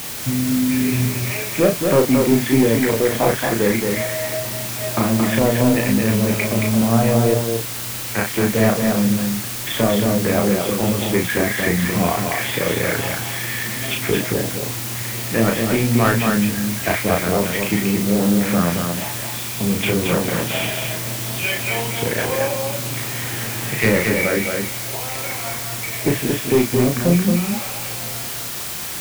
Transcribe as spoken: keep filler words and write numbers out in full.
Yep, but we did see a couple of fox today. Um, we saw one and then like a mile after that one, and saw one that was almost the exact same hawk. So yeah, yeah, it's pretty cool. Now it's being marching after that one to keep me warm from on the turtle. So yeah, yeah. Okay, okay, buddy. This is Big Welcome.